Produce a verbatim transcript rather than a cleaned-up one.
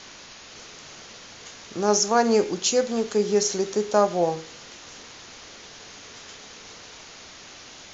название учебника если ты того